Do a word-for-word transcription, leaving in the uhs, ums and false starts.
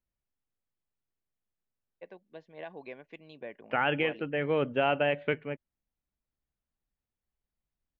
ये तो बस मेरा हो गया, मैं फिर नहीं बैठूंगा टारगेट तो कॉलेज। देखो ज्यादा एक्सपेक्ट में।